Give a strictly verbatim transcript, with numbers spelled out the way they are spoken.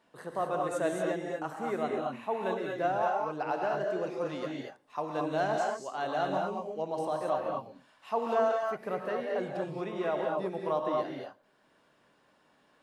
خطابا رساليا أخيرا حول الإبداع والعدالة والحرية، حول الناس وآلامهم ومصائرهم، حول فكرتي الجمهورية والديمقراطية.